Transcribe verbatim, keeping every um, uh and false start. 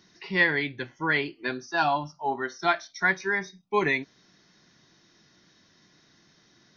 carried the freight themselves over such treacherous footing